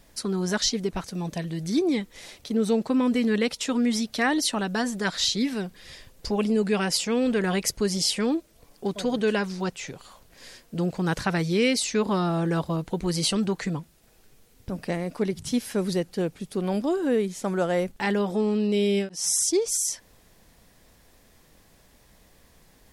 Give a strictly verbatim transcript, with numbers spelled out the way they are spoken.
On est aux archives départementales de Digne qui nous ont commandé une lecture musicale sur la base d'archives pour l'inauguration de leur exposition autour de la voiture. Donc on a travaillé sur euh, leur proposition de documents. Donc un collectif, vous êtes plutôt nombreux, il semblerait. Alors on est six.